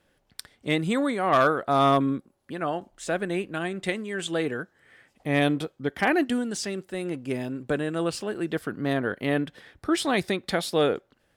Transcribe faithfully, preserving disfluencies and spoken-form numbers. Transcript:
And here we are, um, you know, seven, eight, nine, ten years later, and they're kind of doing the same thing again, but in a slightly different manner. And personally, I think Tesla